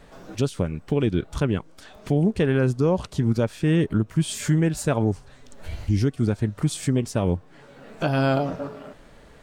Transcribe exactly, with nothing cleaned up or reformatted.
Just One, pour les deux, très bien. Pour vous, quel est l'as d'or qui vous a fait le plus fumer le cerveau? Du jeu qui vous a fait le plus fumer le cerveau? euh...